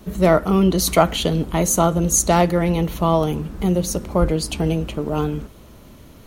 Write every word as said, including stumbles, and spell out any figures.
Of their own destruction, I saw them staggering and falling, and their supporters turning to run.